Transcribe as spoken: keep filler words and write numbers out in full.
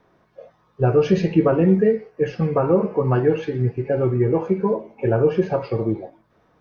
La dosis equivalente es un valor con mayor significado biológico que la dosis absorbida.